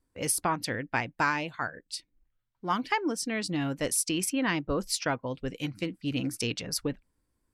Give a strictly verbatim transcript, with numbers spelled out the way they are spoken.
is sponsored by ByHeart. Longtime listeners know that Stacy and I both struggled with infant feeding stages with